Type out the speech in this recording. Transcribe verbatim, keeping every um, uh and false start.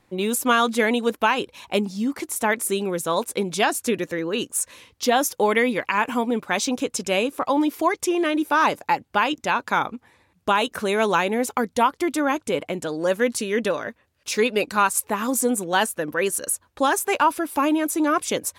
New Smile Journey with Byte, and you could start seeing results in just two to three weeks. Just order your at-home impression kit today for only fourteen ninety-five at byte dot com. Byte Clear aligners are doctor-directed and delivered to your door. Treatment costs thousands less than braces. Plus, they offer financing options